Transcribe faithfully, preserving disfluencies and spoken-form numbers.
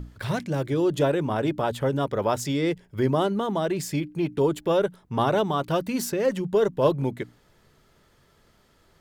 ઘાત લાગ્યો જ્યારે મારી પાછળના પ્રવાસીએ વિમાનમાં મારી સીટની ટોચ પર મારા માથાથી સહેજ ઉપર પગ મૂક્યો.